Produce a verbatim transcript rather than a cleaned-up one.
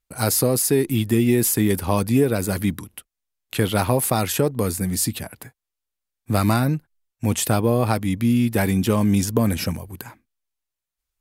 اساس ایده سید هادی رضوی بود که رها فرشاد بازنویسی کرده و من مجتبی حبیبی در اینجا میزبان شما بودم.